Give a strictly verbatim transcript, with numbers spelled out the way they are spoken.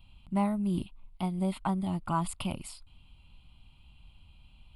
Marry me and live under a glass case.